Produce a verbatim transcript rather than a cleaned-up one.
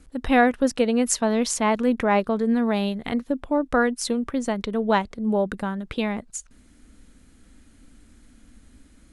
The parrot was getting its feathers sadly draggled in the rain, and the poor bird soon presented a wet and woebegone appearance.